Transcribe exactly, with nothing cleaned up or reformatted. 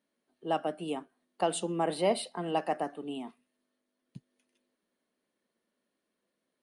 L'apatia, que el submergeix en la catatonia.